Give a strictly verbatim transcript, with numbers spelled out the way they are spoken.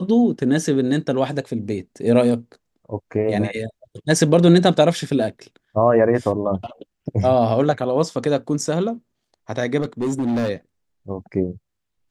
برضه تناسب ان انت لوحدك في البيت، ايه رأيك؟ اوكي يعني ماشي. تناسب برضه ان انت ما بتعرفش في الاكل. اه يا ريت والله. اه هقول لك على وصفة كده تكون سهلة، هتعجبك بإذن الله يعني. اوكي.